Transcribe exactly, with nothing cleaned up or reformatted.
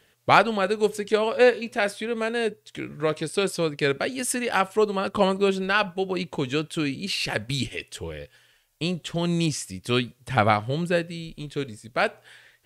بعد اومده گفته که آقا این تصویر من راکستار استفاده کرده. بعد یه سری افراد اومدن کامنت گذاشتن نه بابا این کجا توی، این شبیه توه، این تو نیستی، تو توهم زدی، این تو نیستی. بعد